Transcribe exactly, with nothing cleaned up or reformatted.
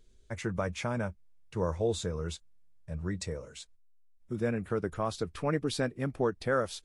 manufactured by China, to our wholesalers and retailers, who then incur the cost of twenty percent import tariffs,